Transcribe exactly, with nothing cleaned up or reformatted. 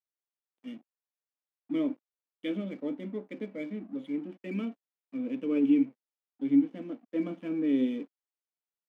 Sí. Bueno, ya se nos acabó el tiempo. ¿Qué te parece? Los siguientes temas, a ver, ahí te va el gym. Los siguientes tema- temas sean de